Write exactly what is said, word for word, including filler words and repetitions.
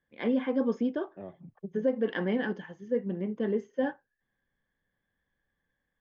أي حاجة بسيطة آه. تحسسك بالأمان أو تحسسك بإن أنت لسه